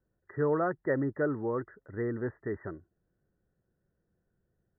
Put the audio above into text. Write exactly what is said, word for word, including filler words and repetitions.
Khewra chemical works railway station